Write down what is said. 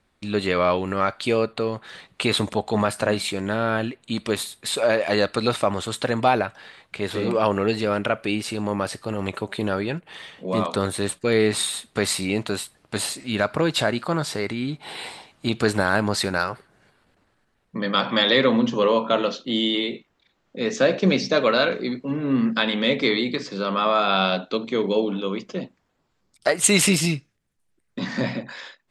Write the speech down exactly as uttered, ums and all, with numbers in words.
lo lleva uno a Kioto, que es un poco más tradicional, y pues so- a- allá pues los famosos tren bala, que eso a Sí, uno los llevan rapidísimo, más económico que un avión. wow. Entonces, pues, pues sí, entonces, pues ir a aprovechar y conocer y, y pues nada, emocionado. Me, ma- me alegro mucho por vos, Carlos. Y eh, ¿sabés qué me hiciste acordar? Un anime que vi que se llamaba Tokyo Ghoul, ¿lo viste? Ay, sí, sí, sí.